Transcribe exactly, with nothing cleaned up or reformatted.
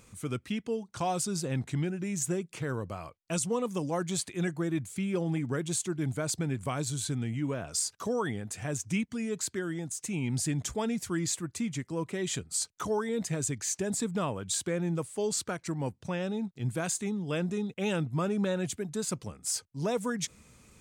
for the people, causes, and communities they care about. As one of the largest integrated fee-only registered investment advisors in the U S, Corient has deeply experienced teams in twenty-three strategic locations. Corient has extensive knowledge spanning the full spectrum of planning, investing, lending, and money management disciplines. Leverage